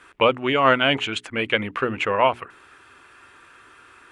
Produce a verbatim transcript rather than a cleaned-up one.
but we aren't anxious to make any premature offer.